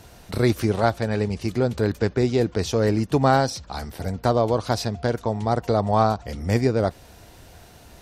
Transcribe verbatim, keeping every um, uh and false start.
Rifirrafe en el hemiciclo entre el P P y el P S O E. El I T U Más ha enfrentado a Borja Semper con Marc Lamoa en medio de la